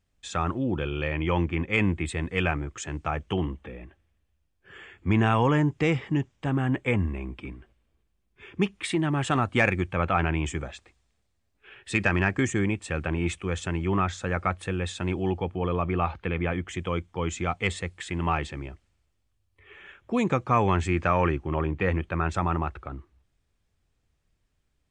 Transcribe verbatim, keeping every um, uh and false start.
Saan uudelleen jonkin entisen elämyksen tai tunteen. Minä olen tehnyt tämän ennenkin. Miksi nämä sanat järkyttävät aina niin syvästi? Sitä minä kysyin itseltäni istuessani junassa ja katsellessani ulkopuolella vilahtelevia yksitoikkoisia Essexin maisemia. Kuinka kauan siitä oli, kun olin tehnyt tämän saman matkan?